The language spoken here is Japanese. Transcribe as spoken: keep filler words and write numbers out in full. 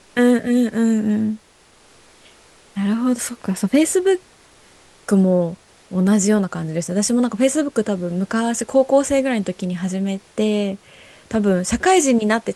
うんうんうんうん。なるほど、そっか。そう、Facebook も同じような感じです。私もなんか Facebook 多分昔高校生ぐらいの時に始めて、多分社会人になって